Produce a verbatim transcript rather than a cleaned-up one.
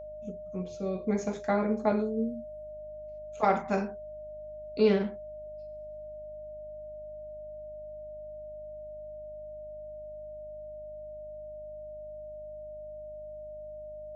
Uma pessoa começa a ficar um bocado farta. Yeah.